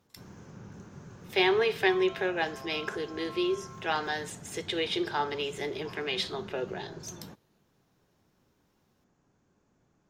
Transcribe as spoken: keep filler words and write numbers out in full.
Family-friendly programs may include movies, dramas, situation comedies, and informational programs.